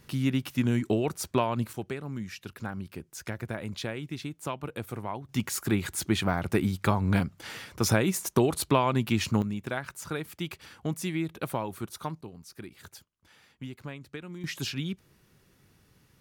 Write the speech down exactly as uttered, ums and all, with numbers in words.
Regierung die neue Ortsplanung von Beromüster genehmigt. Gegen den Entscheid ist jetzt aber eine Verwaltungsgerichtsbeschwerde eingegangen. Das heisst, die Ortsplanung ist noch nicht rechtskräftig und sie wird ein Fall für das Kantonsgericht. Wie die Gemeinde Beromüster schreibt,